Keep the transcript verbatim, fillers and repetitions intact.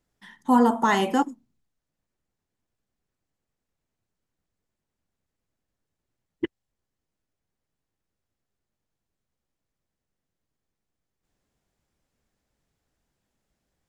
พอเราไปก็